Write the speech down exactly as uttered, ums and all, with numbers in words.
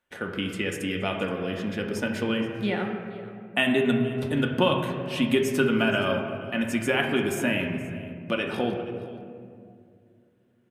her P T S D about their relationship, essentially. Yeah. yeah. And in the in the book, she gets to the meadow, and it's exactly the same, but it holds